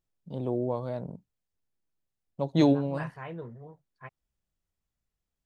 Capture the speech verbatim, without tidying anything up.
ไม่รู้ว่ะเพื่อนนกยุง ลักษ วะ ณะคล้ายหนูคล้าย